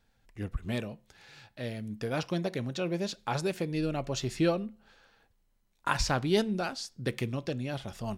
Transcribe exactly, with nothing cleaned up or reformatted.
yo el primero, eh, te das cuenta que muchas veces has defendido una posición a sabiendas de que no tenías razón.